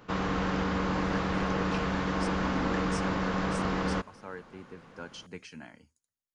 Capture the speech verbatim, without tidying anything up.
Authoritative Dutch Dictionary.